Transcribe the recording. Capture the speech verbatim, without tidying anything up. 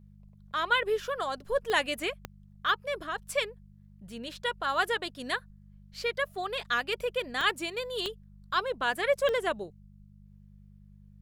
আমার ভীষণ অদ্ভুত লাগে যে আপনি ভাবছেন জিনিসটা পাওয়া যাবে কিনা সেটা ফোনে আগে থেকে না জেনে নিয়েই আমি বাজারে চলে যাব।